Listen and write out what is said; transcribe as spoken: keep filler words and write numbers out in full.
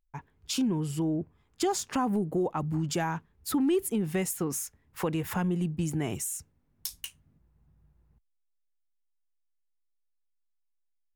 Chinonso just travel go Abuja to meet investors for their family business.